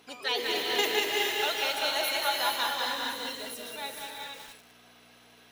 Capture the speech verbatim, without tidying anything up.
With that. Okay, so let's see how that happens.